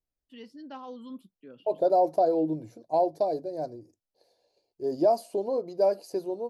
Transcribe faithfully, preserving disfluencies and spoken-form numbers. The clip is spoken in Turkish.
süresini daha uzun tut diyorsun. Total altı ay olduğunu düşün. altı ayda yani yaz sonu bir dahaki sezonun